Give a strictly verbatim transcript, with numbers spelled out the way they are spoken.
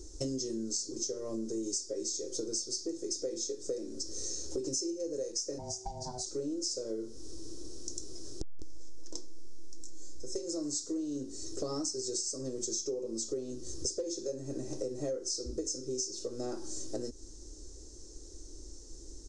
engines which are on the spaceship, so the specific spaceship things. We can see here that it extends on screen, so the things on screen class is just something which is stored on the screen. The spaceship then inherits some bits and pieces from that, and then